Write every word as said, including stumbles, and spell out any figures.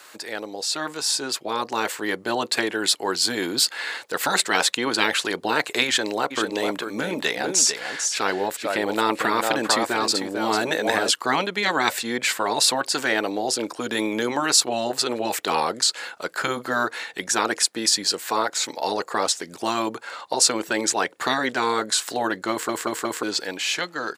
Animal services, wildlife rehabilitators, or zoos. Their first rescue was actually a black Asian leopard Asian named leopard Moondance. Moondance. Shy Wolf Shy became Wolf a nonprofit in two thousand one and has grown to be a refuge for all sorts of animals, including numerous wolves and wolf dogs, a cougar, exotic species of fox from all across the globe, also things like prairie dogs, Florida gophers, and sugar